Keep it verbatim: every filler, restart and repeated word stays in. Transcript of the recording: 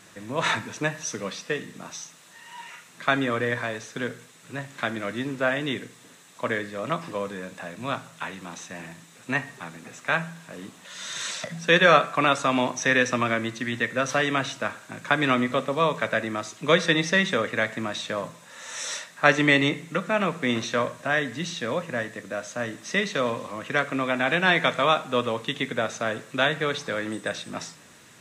をですね過ごしています。神を礼拝する、ね、神の臨在にいる、これ以上のゴールデンタイムはありませんですね。アーメンですか。はい、それではこの朝も聖霊様が導いてくださいました神の御言葉を語ります。ご一緒に聖書を開きましょう。はじめにルカの福音書だいじゅっ章を開いてください。聖書を開くのが慣れない方はどうぞお聞きください。代表してお読みいたします。